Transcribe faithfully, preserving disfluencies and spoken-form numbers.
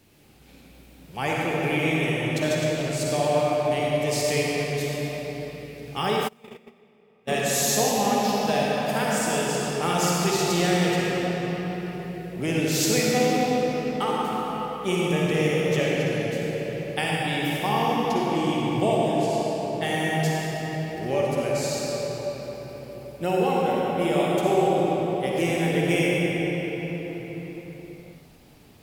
Michael Green, a New Testament scholar, made this statement: I feel that so much that passes as Christianity will shrivel up in the day of judgment and be found to be bogus and worthless. No wonder we are told again and again